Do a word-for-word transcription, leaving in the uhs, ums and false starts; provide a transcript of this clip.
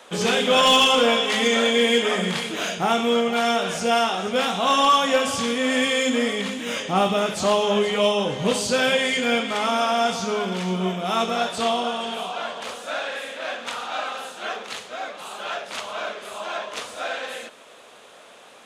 زگار میری همون از ضربه های سینی ابتا یا حسین مظلوم ابتا